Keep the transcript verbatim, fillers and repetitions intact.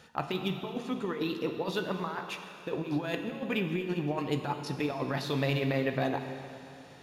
I think you'd both agree it wasn't a match that we weren't, nobody really wanted that to be our WrestleMania main event.